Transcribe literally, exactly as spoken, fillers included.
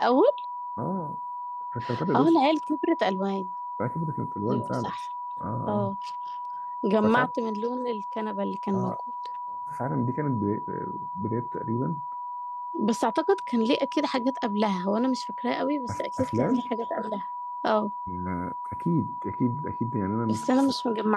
اول. اه فكرت اه الوش. العيال كبرت الوان. فكرة كانت الوان ايوه فعلا. صح. اه اه اه ففعلا. جمعت من لون الكنبه اللي كان اه موجود. فعلا دي كانت بداية بداية تقريبا بس اعتقد كان ليه اكيد حاجات قبلها، هو انا مش فاكراه قوي بس اكيد كان ليه افلام. حاجات قبلها. اه آه، اكيد اكيد اكيد يعني انا بس انا مش مجمعه.